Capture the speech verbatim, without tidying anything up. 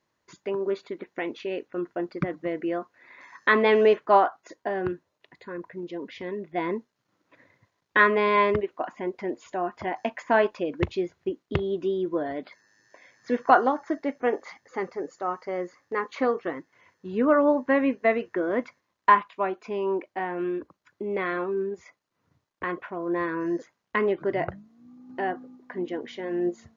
distinguish, to differentiate from fronted adverbial. And then we've got um, a time conjunction, then. And then we've got a sentence starter, excited, which is the ed word. So we've got lots of different sentence starters. Now, children, you are all very, very good at writing um, nouns and pronouns, and you're good at uh, conjunctions